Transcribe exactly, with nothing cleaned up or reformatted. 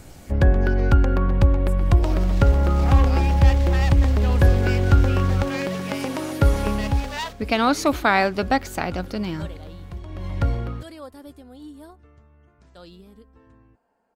We can also file the back side of the nail.